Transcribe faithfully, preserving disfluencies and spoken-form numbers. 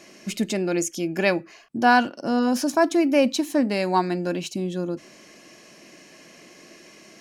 Nu știu ce-mi doresc, e greu. Dar uh, să-ți faci o idee, ce fel de oameni dorești în jurul?